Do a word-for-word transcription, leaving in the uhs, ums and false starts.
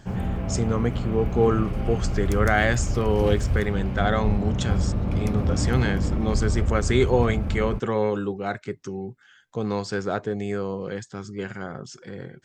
Si no me equivoco, posterior a esto experimentaron muchas inundaciones. No sé si fue así o en qué otro lugar que tú conoces ha tenido estas guerras eh,